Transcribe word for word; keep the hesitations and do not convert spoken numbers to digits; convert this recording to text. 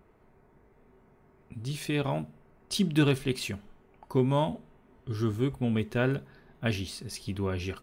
différents types de réflexion. Comment je veux que mon métal agisse? Est-ce qu'il doit agir